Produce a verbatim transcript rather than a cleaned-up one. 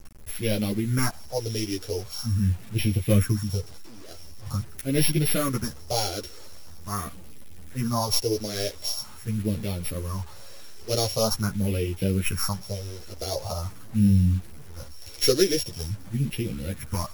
Yeah, no, we met on the media call. Mm-hmm. This is the first call we took. Yeah. Okay. And this is going to sound a bit bad, but even though I was still with my ex, things weren't going so well. When I first met Molly, there was just something about her. Mm. So realistically, you didn't cheat on your ex, but